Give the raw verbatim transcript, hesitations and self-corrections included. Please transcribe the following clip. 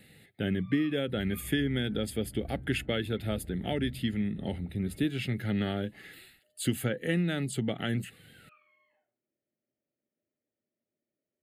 deine Bilder, deine Filme, das, was du abgespeichert hast im auditiven, auch im kinästhetischen Kanal, zu verändern, zu beeinflussen.